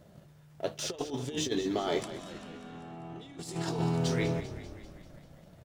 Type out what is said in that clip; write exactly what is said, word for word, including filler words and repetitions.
a troubled vision in my musical dream.